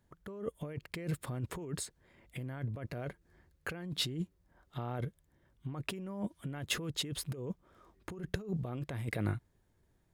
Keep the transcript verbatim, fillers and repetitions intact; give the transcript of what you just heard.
Doctor ᱳᱭᱮᱴᱠᱮᱨ ᱯᱷᱟᱱᱯᱷᱩᱰᱚᱥ ᱚᱤᱱᱟᱴ ᱵᱟᱨᱟᱴ ᱠᱨᱟᱧᱡᱤ ᱟᱨ ᱢᱟᱠᱤᱱᱳ nacho chips ᱫᱚ ᱯᱩᱨᱴᱷᱟᱹ ᱵᱟᱝ ᱛᱟᱦᱮᱸ ᱠᱟᱱᱟ ᱾